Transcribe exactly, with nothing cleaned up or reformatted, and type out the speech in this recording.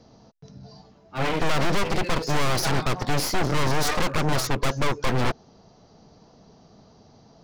La vida tripartida de Sant Patrici registra com la ciutat va obtenir